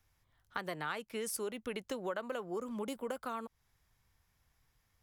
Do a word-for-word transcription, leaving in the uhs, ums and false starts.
அந்த நாய்க்கு சொறி பிடித்து உடம்புல ஒரு முடி கூட காணும்.